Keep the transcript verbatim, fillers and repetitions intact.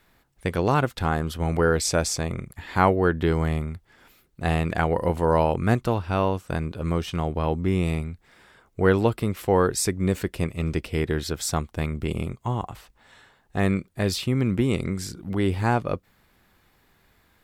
I think a lot of times when we're assessing how we're doing and our overall mental health and emotional well-being, we're looking for significant indicators of something being off. And as human beings, we have a